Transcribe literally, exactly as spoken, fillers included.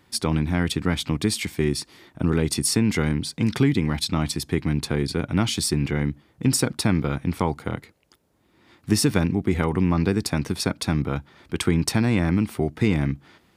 on inherited retinal dystrophies and related syndromes, including retinitis pigmentosa and Usher syndrome, in September in Falkirk. This event will be held on Monday the tenth of September between ten a m and four p m